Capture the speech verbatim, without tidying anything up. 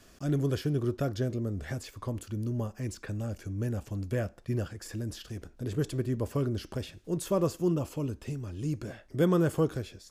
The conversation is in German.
Einen wunderschönen guten Tag, Gentlemen, und herzlich willkommen zu dem Nummer eins Kanal für Männer von Wert, die nach Exzellenz streben. Denn ich möchte mit dir über Folgendes sprechen. Und zwar das wundervolle Thema Liebe. Wenn man erfolgreich ist,